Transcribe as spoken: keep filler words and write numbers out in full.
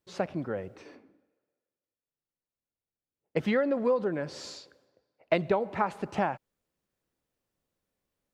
second grade. If you're in the wilderness and don't pass the test,